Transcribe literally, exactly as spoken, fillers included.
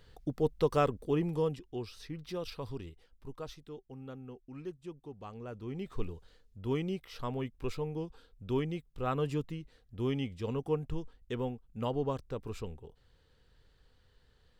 উপত্যকার করিমগঞ্জ ও শিলচর শহরে প্রকাশিত অন্যান্য উল্লেখযোগ্য বাংলা দৈনিক হল, দৈনিক সাময়িক প্রসঙ্গ, দৈনিক প্রাণজ্যোতি, দৈনিক জনকণ্ঠ এবং নববার্তা প্রসঙ্গ।